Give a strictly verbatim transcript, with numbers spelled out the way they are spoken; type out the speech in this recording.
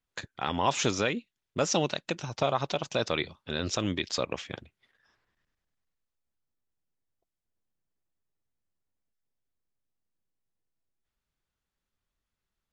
أنا ما اعرفش ازاي، بس أنا متأكد هتعرف هتعرف تلاقي طريقة، الإنسان بيتصرف يعني.